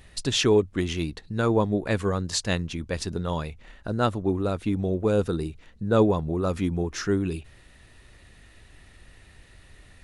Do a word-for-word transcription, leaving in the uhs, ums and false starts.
Rest assured, Brigitte, no one will ever understand you better than I. Another will love you more worthily. No one will love you more truly.